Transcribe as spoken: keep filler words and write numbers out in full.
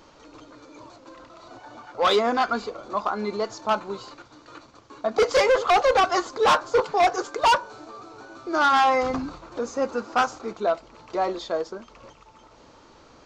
Boah, ihr erinnert euch noch an den letzten Part, wo ich mein P C geschrottet habe. Es klappt sofort, es klappt. Nein, das hätte fast geklappt. Geile Scheiße.